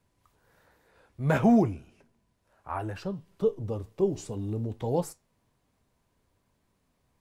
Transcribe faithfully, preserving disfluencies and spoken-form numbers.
مهول علشان تقدر توصل لمتوسط